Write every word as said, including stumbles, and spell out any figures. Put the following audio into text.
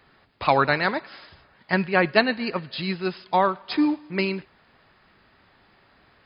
Power dynamics and the identity of Jesus are two main